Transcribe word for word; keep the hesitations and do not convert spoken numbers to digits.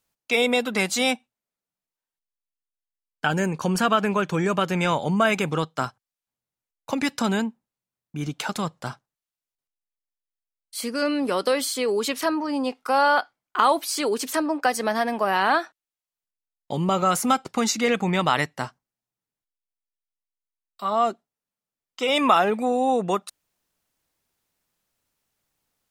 게임해도 되지? 나는 검사받은 걸 돌려받으며 엄마에게 물었다. 컴퓨터는 미리 켜두었다. 지금 여덟 시 오십삼 분이니까 아홉 시 오십삼 분까지만 하는 거야. 엄마가 스마트폰 시계를 보며 말했다. 아, 게임 말고 뭐...